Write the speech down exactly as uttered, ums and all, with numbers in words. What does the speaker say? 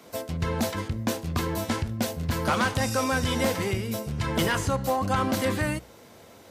Kamate comme l'idée, il y a ce programme T V.